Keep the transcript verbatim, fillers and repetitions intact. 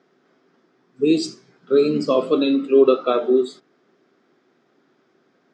These trains often include a caboose.